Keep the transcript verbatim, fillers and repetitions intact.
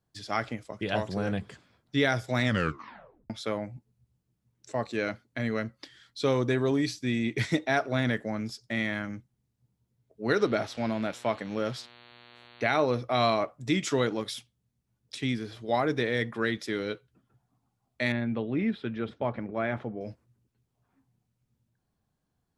Jesus, I can't fucking the talk Atlantic. To the Atlantic. So, fuck yeah. Anyway, so they released the Atlantic ones, and we're the best one on that fucking list. Dallas, uh, Detroit looks, Jesus, why did they add gray to it? And the Leafs are just fucking laughable.